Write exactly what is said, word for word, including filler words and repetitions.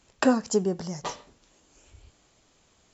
как тебе блядь